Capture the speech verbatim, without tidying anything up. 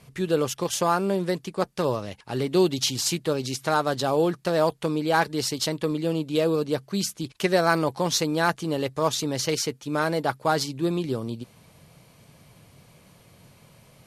più dello scorso anno in ventiquattro ore. Alle dodici il sito registrava già oltre otto miliardi e seicento milioni di euro di acquisti che verranno consegnati nelle prossime sei settimane da quasi due milioni di